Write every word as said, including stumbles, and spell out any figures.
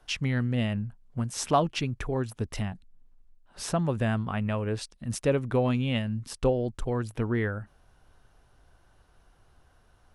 Kashmir men went slouching towards the tent. Some of them, I noticed, instead of going in, stole towards the rear.